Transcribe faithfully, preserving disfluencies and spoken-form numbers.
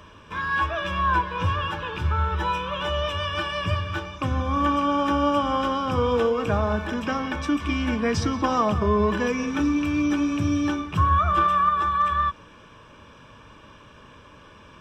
रात ढल चुकी है, सुबह हो गई।